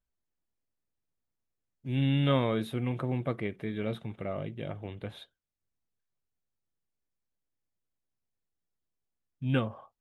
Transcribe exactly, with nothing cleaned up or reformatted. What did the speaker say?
No, eso nunca fue un paquete, yo las compraba y ya juntas. No.